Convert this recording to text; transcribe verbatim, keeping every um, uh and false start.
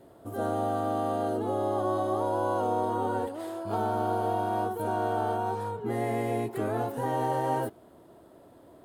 The Lord, of the Maker of heaven.